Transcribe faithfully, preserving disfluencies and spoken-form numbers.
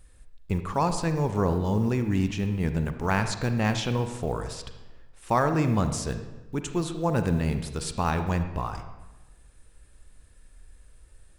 In crossing over a lonely region near the Nebraska National Forest, Farley Munson, which was one of the names the spy went by,